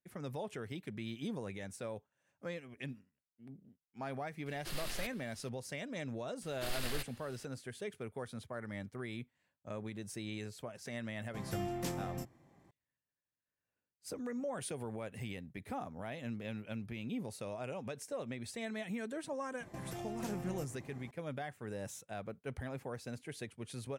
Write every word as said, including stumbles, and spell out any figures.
from the Vulture, he could be evil again. So, I mean, and my wife even asked about Sandman. I said, well, Sandman was uh, an original part of the Sinister Six, but of course in Spider-Man three, uh, we did see Sandman having some um, some remorse over what he had become, right, and, and and being evil. So I don't know, but still, maybe Sandman. You know, there's a lot of there's a whole lot of villains that could be coming back for this, uh, but apparently for a Sinister Six, which is what